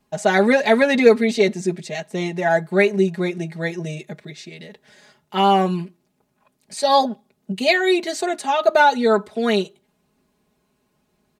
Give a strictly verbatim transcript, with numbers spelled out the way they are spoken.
So I really, I really do appreciate the super chats. They, they are greatly, greatly, greatly appreciated. Um, so Gary, to sort of talk about your point